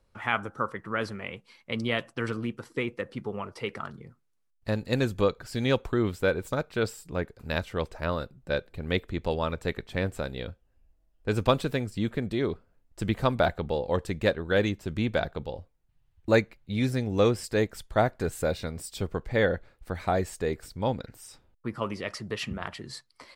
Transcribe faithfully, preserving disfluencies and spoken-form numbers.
have the perfect resume, and yet there's a leap of faith that people want to take on you. And in his book, Sunil proves that it's not just like natural talent that can make people want to take a chance on you. There's a bunch of things you can do to become backable or to get ready to be backable. Like using low-stakes practice sessions to prepare for high-stakes moments. We call these exhibition matches.